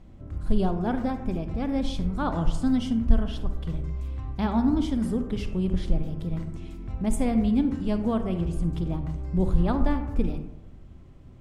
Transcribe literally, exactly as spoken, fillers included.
Хыяллар да, теләкләр дә чынга ашсын өчен тырышлык кирәк. Ә аның өчен зур көч куеп эшләргә кирәк. Мәсәлән, минем Ягуарда йөрисем килә. Бу хыял да, теләк.